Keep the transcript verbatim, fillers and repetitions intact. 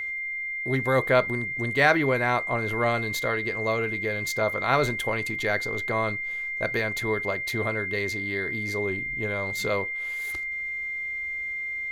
we broke up when when Gabby went out on his run and started getting loaded again and stuff. And I was in twenty-two Jacks. I was gone. That band toured like two hundred days a year easily, you know. So